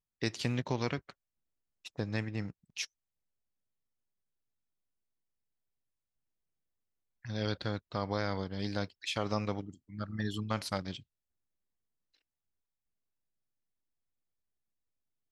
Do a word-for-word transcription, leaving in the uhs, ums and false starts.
Etkinlik olarak işte ne bileyim ç- evet evet daha bayağı var ya. İlla ki dışarıdan da buluruz. Bunlar mezunlar sadece.